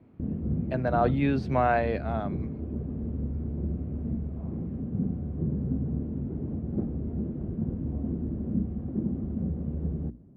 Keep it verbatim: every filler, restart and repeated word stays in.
and then I'll use my um,